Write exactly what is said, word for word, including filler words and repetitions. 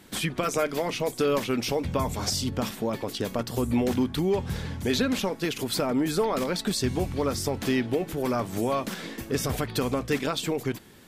Je suis pas un grand chanteur, je ne chante pas, enfin si parfois quand il n'y a pas trop de monde autour, mais j'aime chanter, je trouve ça amusant. Alors est-ce que c'est bon pour la santé, bon pour la voix? Est-ce un facteur d'intégration que